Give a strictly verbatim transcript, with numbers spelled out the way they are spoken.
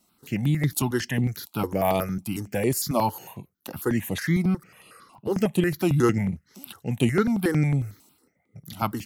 Chemie nicht so gestimmt, da waren die Interessen auch völlig verschieden und natürlich der Jürgen. Und der Jürgen, den habe ich